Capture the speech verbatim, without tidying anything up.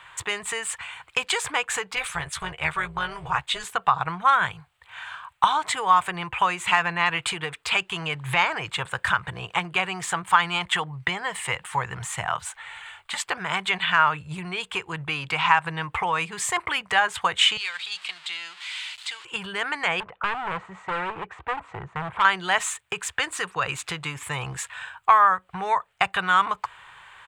expenses, it just makes a difference when everyone watches the bottom line. All too often, employees have an attitude of taking advantage of the company and getting some financial benefit for themselves. Just imagine how unique it would be to have an employee who simply does what she or he can do to eliminate unnecessary expenses and find less expensive ways to do things, or more economical